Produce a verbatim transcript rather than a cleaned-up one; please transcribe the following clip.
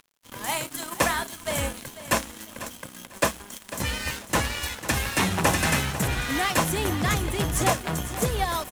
nineteen ninety-two